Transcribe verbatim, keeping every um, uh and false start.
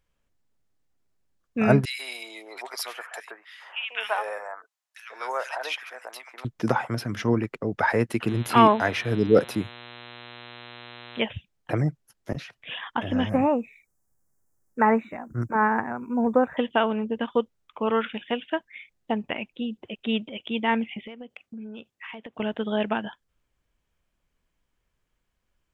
إمم. عندي وجهة نظر في الحتّة دي، إيه بقى؟ آمم، اللي هو هل أنتِ شايفة إن أنتِ ممكن تضحّي مثلًا بشغلِك أو بحياتِك اللي أنتِ آه. عايشاها دلوقتي Yes. تمام، ماشي. أصل ما آآ فيهاش معلش يعني إمم. مع موضوع الخلفة أو إن أنت تاخد قرار في الخلفة، فأنت أكيد، أكيد، أكيد عامل حسابك إن حياتك كلّها هتتغيّر بعدها.